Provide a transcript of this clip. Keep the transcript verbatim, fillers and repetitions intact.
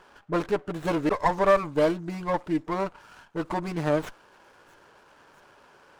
बल्कि preservation overall well being of people को भी इनहेंस